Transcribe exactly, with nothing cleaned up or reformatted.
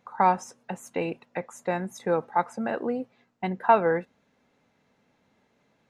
Cross Estate extends to approximately and covers